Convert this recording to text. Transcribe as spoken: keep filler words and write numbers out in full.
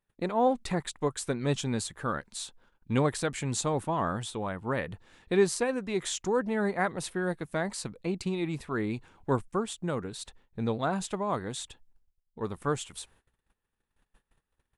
In all textbooks that mention this occurrence, no exception so far, so I have read, it is said that the extraordinary atmospheric effects of eighteen eighty-three were first noticed in the last of August or the first of September.